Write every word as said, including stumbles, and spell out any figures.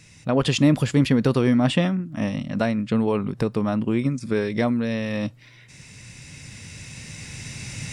למרות ששניהם חושבים שהם יותר טובים ממה שהם, עדיין ג'ון וול יותר טוב מאנדרו היגינס, וגם